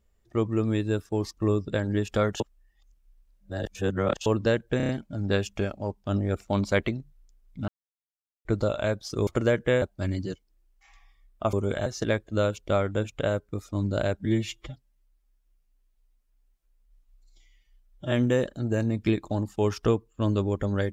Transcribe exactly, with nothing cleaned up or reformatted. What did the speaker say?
problem is a force close and restart. For that, and just open your phone setting to the apps. After that, app manager. After I select the Stardust app from the app list, and then click on force stop from the bottom right.